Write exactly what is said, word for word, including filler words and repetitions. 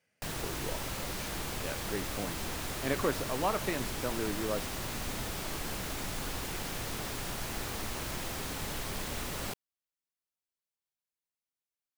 Yeah, great point. And of course, a lot of fans don't really realize.